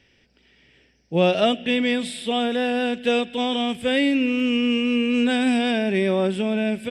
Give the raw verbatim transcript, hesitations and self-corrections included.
وأقم الصلاة طرفي النهار وزلفا